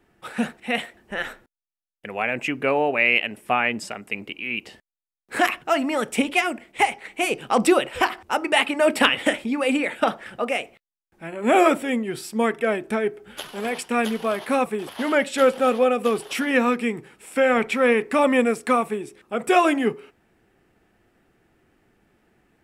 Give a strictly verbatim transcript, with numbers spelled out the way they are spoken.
And why don't you go away and find something to eat? Ha! Oh, you mean like takeout? Hey, hey, I'll do it. Ha! I'll be back in no time. You wait here. Huh. Okay. And another thing, you smart guy type, the next time you buy coffees, you make sure it's not one of those tree-hugging, fair trade, communist coffees. I'm telling you,